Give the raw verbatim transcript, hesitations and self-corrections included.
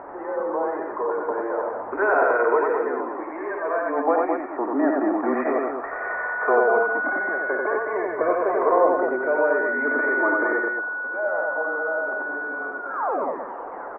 Да, Валерий, на радио Борис, тут местный включил, что теперь просто громко Николай Ефремович.